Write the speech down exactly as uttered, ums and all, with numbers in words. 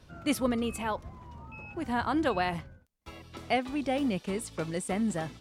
This woman needs help with her underwear. Everyday knickers from Licenza.